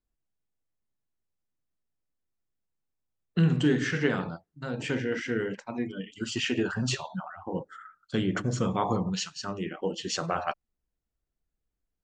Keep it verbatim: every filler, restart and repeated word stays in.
嗯，对，是这样的。那确实是它这个游戏设计的很巧妙，然后可以充分发挥我们的想象力，然后去想办法